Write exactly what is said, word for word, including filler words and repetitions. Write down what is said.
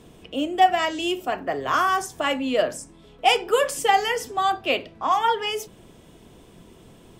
in the valley for the last five years. A good seller's market always